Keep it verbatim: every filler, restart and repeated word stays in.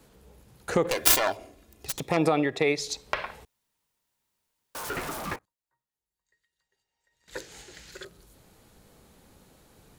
cook it. So just depends on your taste.